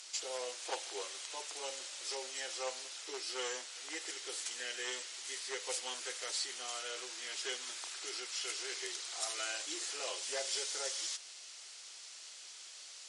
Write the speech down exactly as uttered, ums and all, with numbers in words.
To pokłon. Pokłon żołnierzom, którzy nie tylko zginęli w bitwie pod Monte Cassino, ale również tym, którzy przeżyli, ale ich los jakże tragiczny.